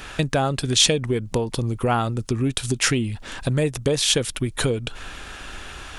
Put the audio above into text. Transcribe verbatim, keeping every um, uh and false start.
Went down to the shed we had built on the ground at the root of the tree, and made the best shift we could.